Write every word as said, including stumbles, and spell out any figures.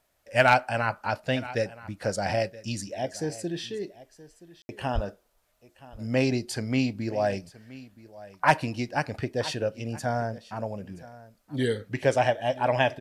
And I and I, I think and that I, because I had that easy access had to the shit, it kind of made it to me be like, I can get I can pick that shit up anytime. I don't want to do that. Yeah, because I have I don't have to.